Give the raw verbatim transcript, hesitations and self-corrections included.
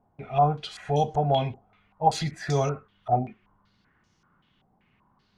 Alt-Vorpommern offiziell an